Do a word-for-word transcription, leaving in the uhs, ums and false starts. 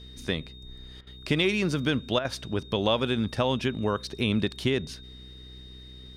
Think. Canadians have been blessed with beloved and intelligent works aimed at kids.